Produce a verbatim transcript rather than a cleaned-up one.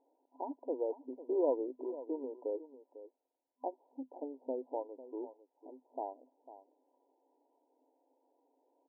Afterwards, he flew away to two meters and set himself on his roof and sang.